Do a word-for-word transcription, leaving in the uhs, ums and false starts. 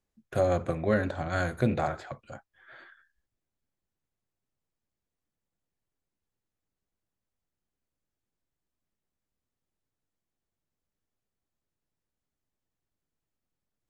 的本国人谈恋爱更大的挑战。